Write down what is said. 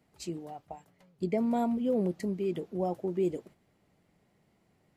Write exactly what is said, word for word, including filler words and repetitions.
cewa fa idan ma yau mutum bai da uwa ko bai da